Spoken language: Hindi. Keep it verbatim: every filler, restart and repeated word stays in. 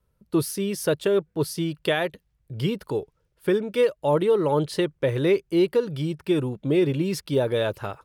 'टू सी सच अ पुस्सीकैट' गीत को फ़िल्म के ऑडियो लॉन्च से पहले एकल गीत के रूप में रिलीज़ किया गया था।